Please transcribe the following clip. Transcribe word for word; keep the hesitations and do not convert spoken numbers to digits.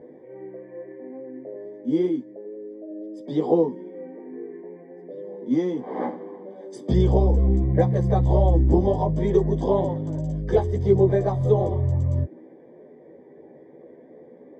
Yeah, Spiro. Yeah, Spiro. R S quatre ans, poumon rempli de goudron. Classifié mauvais garçon.